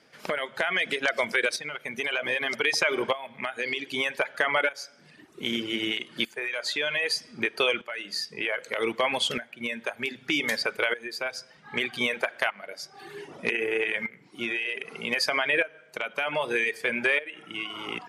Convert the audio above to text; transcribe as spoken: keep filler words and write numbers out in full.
Bueno, CAME, que es la Confederación Argentina de la Mediana Empresa, agrupamos más de mil quinientas cámaras y, y federaciones de todo el país. Y agrupamos unas quinientas mil pymes a través de esas mil quinientas cámaras. Eh, y, de, y de esa manera tratamos de defender y